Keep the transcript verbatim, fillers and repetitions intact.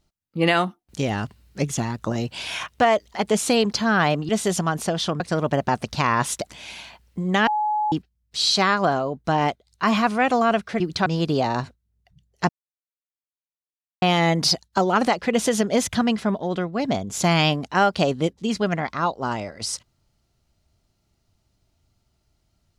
you know? Yeah. Exactly. But at the same time, this is on social, a little bit about the cast. Not shallow, but I have read a lot of critical media. And a lot of that criticism is coming from older women saying, okay, th- these women are outliers.